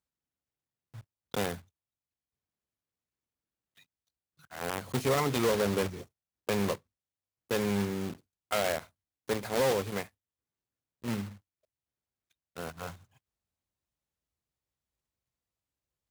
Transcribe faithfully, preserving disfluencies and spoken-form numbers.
เอออ่าคุณคิดว่ามันจะรวมกันเป็นเป็นแบบเป็นอะไรอ่ะเป็นทั้งโลกใช่ไหมอืมอ่า